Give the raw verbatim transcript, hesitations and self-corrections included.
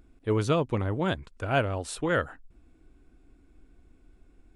It was up when I went, that I'll swear.